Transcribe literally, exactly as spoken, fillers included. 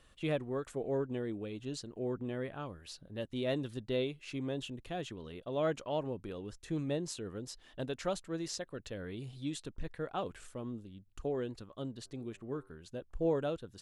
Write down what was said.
She had worked for ordinary wages and ordinary hours, and at the end of the day she mentioned casually a large automobile with two men servants and a trustworthy secretary used to pick her out from the torrent of undistinguished workers that poured out of the